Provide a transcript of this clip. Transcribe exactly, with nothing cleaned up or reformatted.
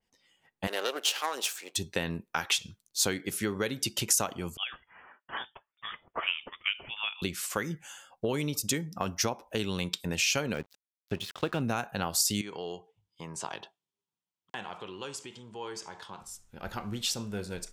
and a little challenge for you to then action. So if you're ready to kickstart your free, all you need to do, I'll drop a link in the show notes. So just click on that and I'll see you all inside. And I've got a low speaking voice. I can't I can't reach some of those notes